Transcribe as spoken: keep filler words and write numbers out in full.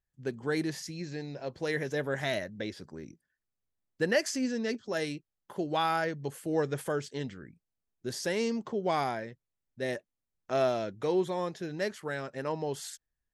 the greatest season a player has ever had, basically. The next season, they play Kawhi before the first injury. The same Kawhi that uh, goes on to the next round and almost